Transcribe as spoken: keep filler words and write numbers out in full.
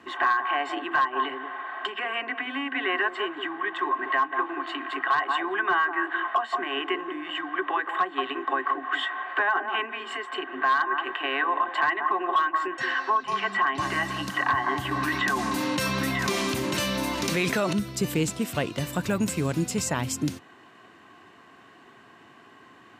Sparekasse i Vejle. De kan hente billige billetter til en juletur med damplokomotiv til Grejs julemarked og smage den nye julebryg fra Jelling Bryghus. Børn henvises til den varme kakao og tegnekonkurrencen, hvor de kan tegne deres helt eget juletog. Velkommen til Festlig Fredag fra klokken fjorten til seksten.